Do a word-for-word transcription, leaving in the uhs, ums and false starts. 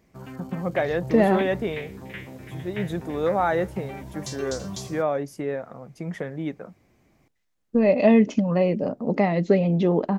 我感觉读书也挺、啊、就是一直读的话也挺就是需要一些嗯精神力的。对，而且挺累的，我感觉做研究啊